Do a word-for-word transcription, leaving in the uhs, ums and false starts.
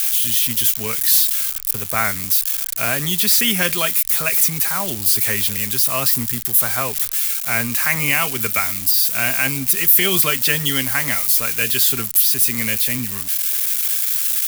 she, she just works for the band. Uh, and you just see her like collecting towels occasionally and just asking people for help and hanging out with the bands. Uh, and it feels like genuine hangouts, like they're just sort of sitting in a changing room.